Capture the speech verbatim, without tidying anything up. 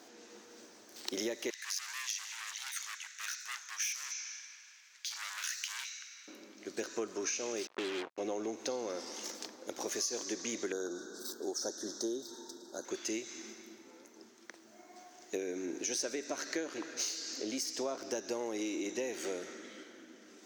Il y a quelques années, j'ai lu un livre du père Paul Beauchamp qui m'a marqué. Le père Paul Beauchamp était pendant longtemps un, un professeur de Bible aux facultés à côté. Euh, je savais par cœur l'histoire d'Adam et, et d'Ève.